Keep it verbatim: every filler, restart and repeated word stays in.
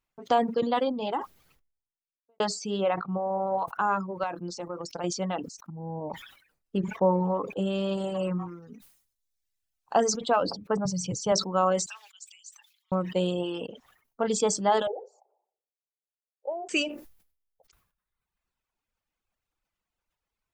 no tanto en la arenera, pero sí era como a jugar, no sé, juegos tradicionales, como tipo, em, ¿has escuchado? Pues no sé si, si has jugado esto, como de policías y ladrones. Sí,